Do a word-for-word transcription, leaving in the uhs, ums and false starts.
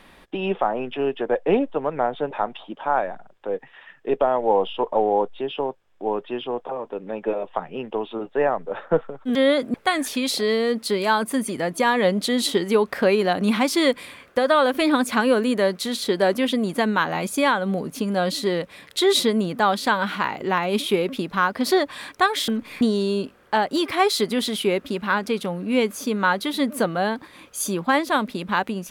第一反应就是觉得，哎，怎么男生弹琵琶呀？对，一般我说我接受我接收到的那个反应都是这样的。但其实只要自己的家人支持就可以了。你还是得到了非常强有力的支持的，就是你在马来西亚的母亲呢是支持你到上海来学琵琶。可是当时你呃一开始就是学琵琶这种乐器吗？就是怎么喜欢上琵琶，并且